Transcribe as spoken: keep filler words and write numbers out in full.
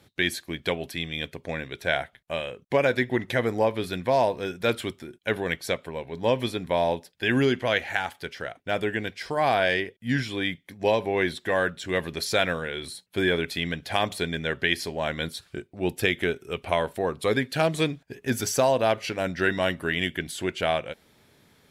basically double teaming at the point of attack. Uh, but I think when Kevin Love is involved, uh, that's with the, everyone except for Love. When Love is involved, they really probably have to trap. Now they're going to try, usually Love always guards whoever the center is for the other team, and Thompson in their base alignments will take a, a power forward. So I think Thompson is a solid option on Draymond Green, who can switch out